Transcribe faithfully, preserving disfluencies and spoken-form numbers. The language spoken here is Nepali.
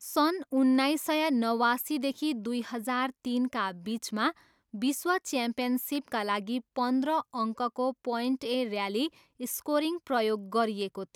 सन् उन्नाइस सय नवासीदेखि दुई हजार तिनका बिचमा विश्व च्याम्पियनसिपका लागि पन्ध्र अङ्कको पोइन्ट ए ऱ्याली स्कोरिङ प्रयोग गरिएको थियो।